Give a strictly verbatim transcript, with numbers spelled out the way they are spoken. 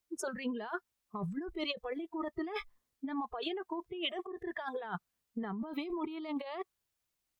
சொல்றீங்களா? அவ்வளவு பெரிய பள்ளிக்கூடத்துல நம்ம பையனை கூப்பிட்டு இடம் கொடுத்திருக்காங்களா? நம்பவே முடியலங்க.